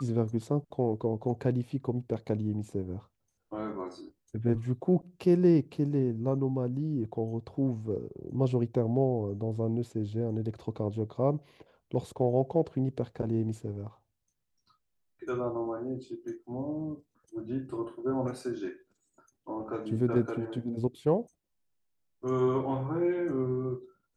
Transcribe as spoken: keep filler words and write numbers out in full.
six virgule cinq qu'on qu'on- qu'on qualifie comme hyperkaliémie sévère. Ouais, vas-y. Eh ben, du coup, quelle est, quelle est l'anomalie qu'on retrouve euh, majoritairement euh, dans un E C G, un électrocardiogramme, lorsqu'on rencontre une hyperkaliémie sévère? Quelle anomalie, typiquement, vous dites de retrouver en E C G, en cas Tu veux des, tu, tu veux d'hypercalémie. des options? Euh, en vrai, euh,